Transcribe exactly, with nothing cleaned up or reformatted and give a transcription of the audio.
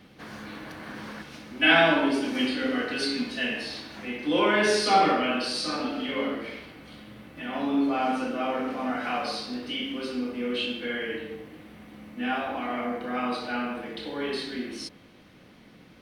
Now is the winter of our discontent, a glorious summer by the sun of York, and all the clouds that lowered upon our house in the deep bosom of the ocean buried. Now are our brows bound with victorious wreaths.